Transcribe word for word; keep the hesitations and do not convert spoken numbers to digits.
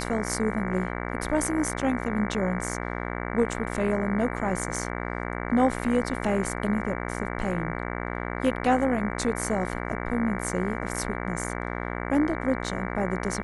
lift fell soothingly, expressing a strength of endurance which would fail in no crisis, nor fear to face any depth of pain, yet gathering to itself a poignancy of sweetness, rendered richer by the disappointment